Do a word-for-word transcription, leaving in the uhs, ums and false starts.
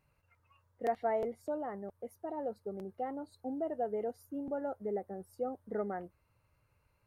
Rafael Solano es para los dominicanos un verdadero símbolo de la canción romántica.